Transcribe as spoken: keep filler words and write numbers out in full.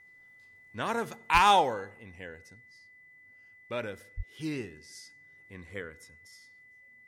Not of our inheritance, but of His inheritance.